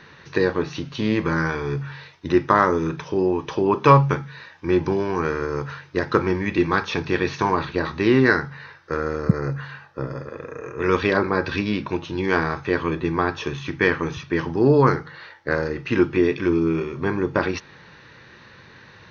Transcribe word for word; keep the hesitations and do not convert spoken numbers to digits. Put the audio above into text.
Leicester City, ben, euh, il n'est pas euh, trop, trop au top, mais bon, euh, il y a quand même eu des matchs intéressants à regarder. Euh, euh, le Real Madrid continue à faire des matchs super, super beaux, euh, et puis le, le même le Paris